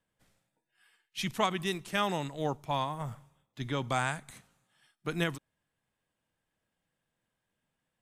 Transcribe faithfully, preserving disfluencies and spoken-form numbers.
She probably didn't count on Orpah to go back, but never.